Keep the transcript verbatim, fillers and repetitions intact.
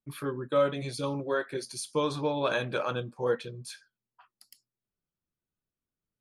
for regarding his own work as disposable and unimportant.